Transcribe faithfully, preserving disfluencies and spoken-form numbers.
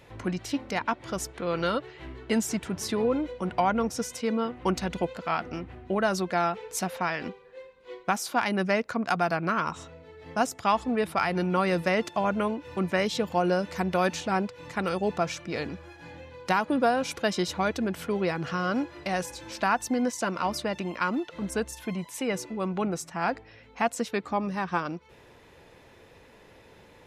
Politik der Abrissbirne Institutionen und Ordnungssysteme unter Druck geraten oder sogar zerfallen. Was für eine Welt kommt aber danach? Was brauchen wir für eine neue Weltordnung und welche Rolle kann Deutschland, kann Europa spielen? Darüber spreche ich heute mit Florian Hahn. Er ist Staatsminister im Auswärtigen Amt und sitzt für die C S U im Bundestag. Herzlich willkommen, Herr Hahn.